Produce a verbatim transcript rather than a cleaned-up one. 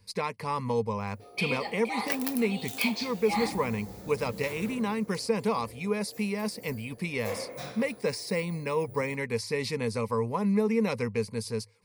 dot com mobile app to mail everything you need to keep your business running with up to eighty-nine percent off U S P S and U P S. Make the same no-brainer decision as over one million other businesses